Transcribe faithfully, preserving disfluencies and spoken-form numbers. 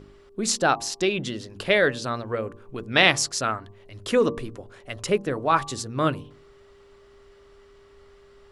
We stop stages and carriages on the road with masks on and kill the people and take their watches and money.